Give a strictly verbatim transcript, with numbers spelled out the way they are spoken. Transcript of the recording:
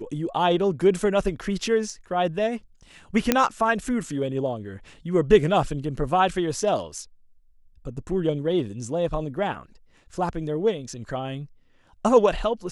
"You idle, good-for-nothing creatures," cried they. "We cannot find food for you any longer. You are big enough and can provide for yourselves." But the poor young ravens lay upon the ground, flapping their wings and crying, "Oh, what helpless